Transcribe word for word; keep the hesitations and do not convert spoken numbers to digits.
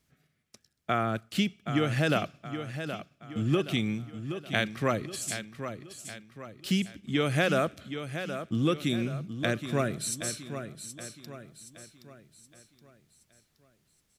Uh, keep your head up, your head up, looking, looking at Christ. At Christ. At Christ. Keep your head up, your head up, looking at Christ. At Christ. At Christ. At Christ.